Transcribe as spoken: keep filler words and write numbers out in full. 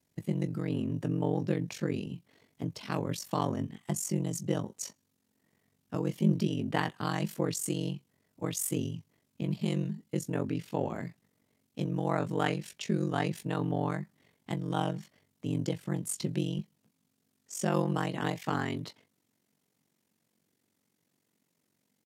within the green, the mouldered tree, and towers fallen as soon as built. Oh, if indeed that I foresee, or see, in him is no before, in more of life, true life no more, and love, the indifference to be, so might I find